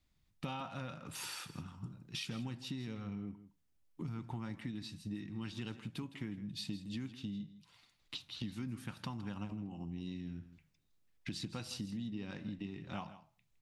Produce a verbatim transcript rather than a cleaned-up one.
Pas, euh, pff, je suis à moitié euh, euh, convaincu de cette idée. Moi, je dirais plutôt que c'est Dieu qui, qui, qui veut nous faire tendre vers l'amour. Mais euh, je sais pas si lui, il est, il est. Alors,